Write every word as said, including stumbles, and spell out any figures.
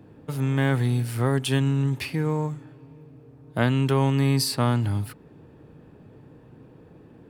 of Mary, Virgin pure, and only Son of